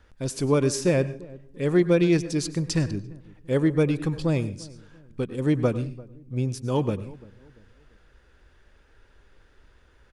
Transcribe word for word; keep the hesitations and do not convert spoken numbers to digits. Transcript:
As to what is said, everybody is discontented, everybody complains, but everybody means nobody.